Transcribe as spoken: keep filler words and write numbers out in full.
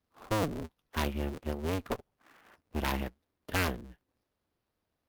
Oh, I am illegal, but I have done